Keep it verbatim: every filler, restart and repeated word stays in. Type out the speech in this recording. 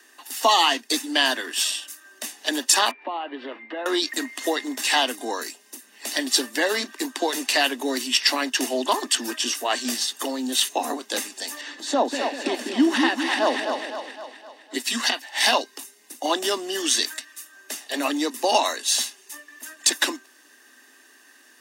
Five, it matters. And the top five is a very important category. And it's a very important category he's trying to hold on to, which is why he's going this far with everything. So, if you have help, if you have help on your music and on your bars to compete,